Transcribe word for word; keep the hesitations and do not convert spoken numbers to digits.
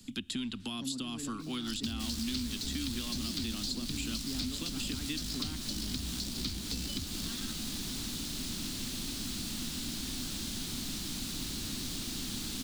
Keep it tuned to Bob Stauffer, Oilers Now, noon to two. He'll have an update on Slepyshev. Slepyshev did practice.